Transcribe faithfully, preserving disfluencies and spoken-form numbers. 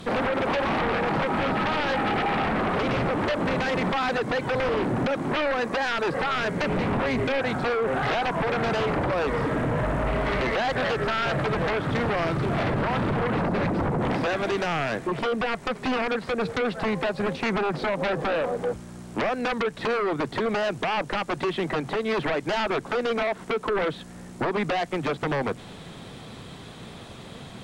fifty ninety-five to take the lead. The Bruin down his time, fifty-three thirty-two. That'll put him in eighth place. His aggregate time for the first two runs, one forty-six seventy-nine. He came down fifteen hundredths in his first heat. That's an achievement itself right there. Run number two of the two-man bob competition continues. Right now, they're cleaning off the course. We'll be back in just a moment.